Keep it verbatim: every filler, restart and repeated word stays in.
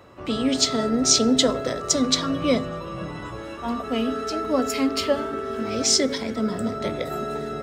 比喻成行走的正昌院。往回经过餐车，来四排的满满的人，